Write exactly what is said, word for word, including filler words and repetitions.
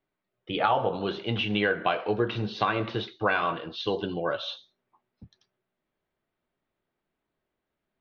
The album was engineered by Overton Scientist Brown and Sylvan Morris.